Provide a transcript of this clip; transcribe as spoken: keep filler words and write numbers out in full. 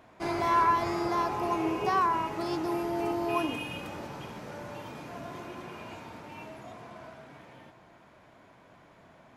لعلكم تعقلون